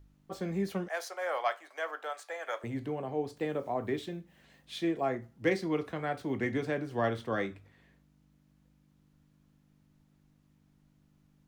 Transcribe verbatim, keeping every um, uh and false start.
And he's from S N L. Like, he's never done stand-up. And he's doing a whole stand-up audition shit. Like, basically what it's coming out to, they just had this writer strike.